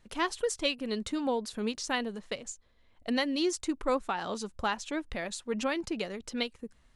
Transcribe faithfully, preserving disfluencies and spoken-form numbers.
A cast was taken in two molds from each side of the face, and then these two profiles of plaster of Paris were joined together to make the